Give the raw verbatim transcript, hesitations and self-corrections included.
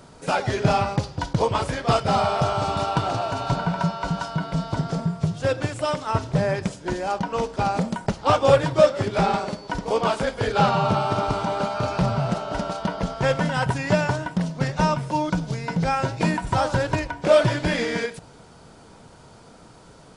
Sagila, Omasi Bata. Shebi some have heads, they have no cars. Abori Gokila, Omasi Villa. Emi Atiye, we have food, we can eat. Sasheni, don't leave it.